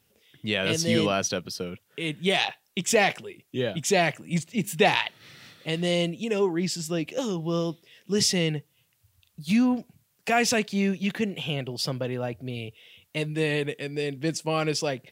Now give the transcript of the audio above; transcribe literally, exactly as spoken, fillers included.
Yeah, that's you last episode. It, yeah, exactly. Yeah, exactly. It's, it's that. And then, you know, Reese is like, oh, well, listen, you guys like you, you couldn't handle somebody like me. And then and then Vince Vaughn is like,